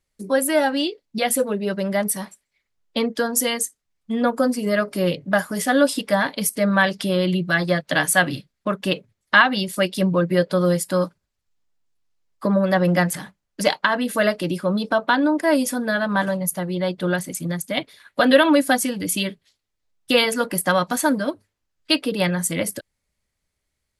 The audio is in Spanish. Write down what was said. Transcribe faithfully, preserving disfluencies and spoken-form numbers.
Después de Abby ya se volvió venganza. Entonces, no considero que bajo esa lógica esté mal que Ellie vaya tras Abby, porque Abby fue quien volvió todo esto como una venganza. O sea, Abby fue la que dijo, mi papá nunca hizo nada malo en esta vida y tú lo asesinaste, cuando era muy fácil decir qué es lo que estaba pasando, que querían hacer esto.